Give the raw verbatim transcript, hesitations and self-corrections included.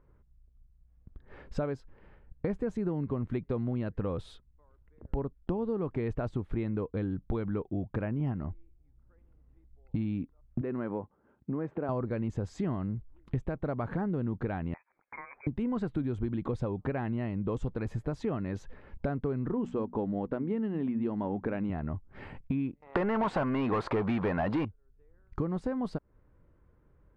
¿Sabes? Este ha sido un conflicto muy atroz por todo lo que está sufriendo el pueblo ucraniano. Y, de nuevo, nuestra organización está trabajando en Ucrania. Emitimos estudios bíblicos a Ucrania en dos o tres estaciones, tanto en ruso como también en el idioma ucraniano. Y tenemos amigos que viven allí. Conocemos a